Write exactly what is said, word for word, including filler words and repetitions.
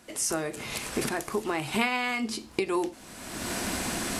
So if I put my hand, it'll